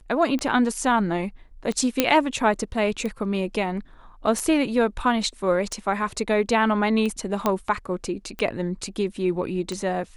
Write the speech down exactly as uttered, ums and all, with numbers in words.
I want you to understand, though, that if you ever try to play a trick on me again, I'll see that you are punished for it if I have to go down on my knees to the whole faculty to get them to give you what you deserve.